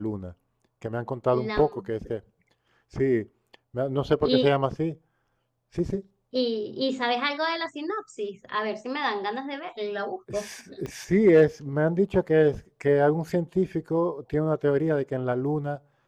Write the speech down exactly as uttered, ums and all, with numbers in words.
luna, que me han contado un La poco, que es que, sí, me no sé por qué se y, llama así. Sí, sí. y, y ¿sabes algo de la sinopsis? A ver si me dan ganas de ver, la busco. S- Sí, es, me han dicho que, es, que algún científico tiene una teoría de que en la luna